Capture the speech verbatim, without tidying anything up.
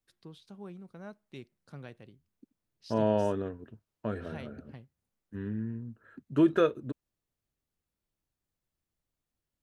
とした方がいいのかなって考えたりしてまああ、す。なるほど。はいはいはいはい。はい。うーん。どういった、ど